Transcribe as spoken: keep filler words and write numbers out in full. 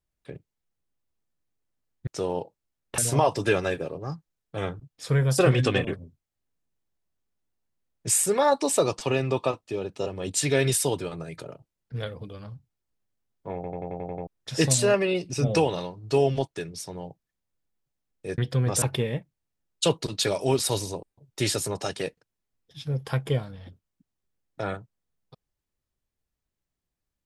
えっと、スマートではないだろうな。うん。それがそれトレンドなの。は認める。スマートさがトレンドかって言われたら、まあ一概にそうではないから。なるほどな。おーじゃあ、え、ちなその、みに、それどうもなのどう思ってんのその、え、う、認めまあ、さ、た系。ちょっと違う。お、そうそうそう。T シャツの丈。私の丈はね、うん。